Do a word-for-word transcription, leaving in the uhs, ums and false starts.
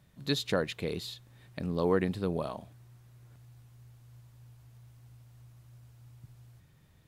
discharge case and lowered into the well.